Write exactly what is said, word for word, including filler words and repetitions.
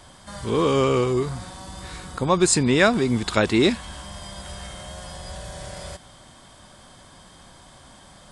Oh. Komm mal ein bisschen näher, wegen wie drei D.